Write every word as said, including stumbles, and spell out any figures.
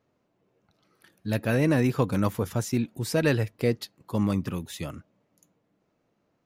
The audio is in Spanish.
La cadena dijo que no fue fácil usar el sketch como introducción.